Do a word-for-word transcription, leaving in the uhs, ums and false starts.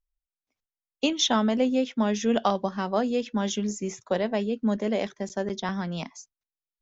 این شامل یک ماژول آب و هوا، یک ماژول زیستکره و یک مدل اقتصاد جهانی است.